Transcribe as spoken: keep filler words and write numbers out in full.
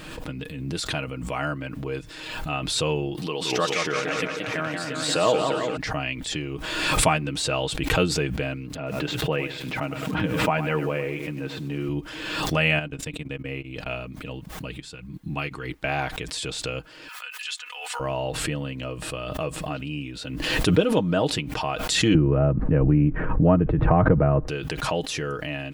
in, in this kind of environment with um, so little structure. I think parents themselves are trying to find themselves because they've been uh, displaced and trying to f- find their way in this new land and thinking they may, um, you know, like you said, migrate back. It's just a just an overall feeling of uh, of unease, and it's a bit of a melting pot too. Uh, you know, we wanted to talk about the the culture and